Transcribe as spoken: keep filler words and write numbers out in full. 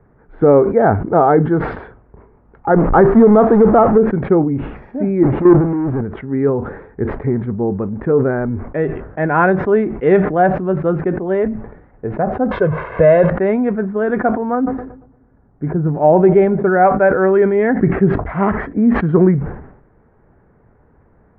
So yeah, no, I just I'm, I feel nothing about this until we see and hear the news and it's real, it's tangible. But until then, and, and honestly, if Last of Us does get delayed, is that such a bad thing if it's delayed a couple months? Because of all the games that are out that early in the year? Because PAX East is only